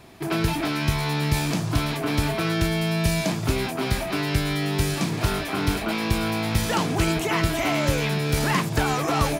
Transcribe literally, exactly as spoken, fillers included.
The weekend came after a